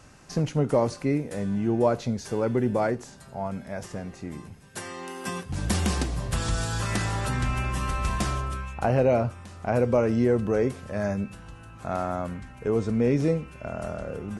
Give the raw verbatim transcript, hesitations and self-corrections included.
I'm Chmerkovskiy, and you're watching Celebrity Bites on S N T V. I had a I had about a year break, and um, it was amazing. Uh,